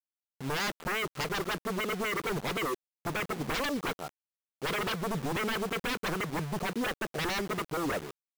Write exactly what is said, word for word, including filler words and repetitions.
না খেয়ে সাঁতার কাটতে গেলে যে এরকম হবে সেটা একটা বলেন কথা। পরের বার যদি ডুবে না যেতে চায় তাহলে বুদ্ধি খাটিয়ে একটা কলা অঙ্কটা পেয়ে যাবে।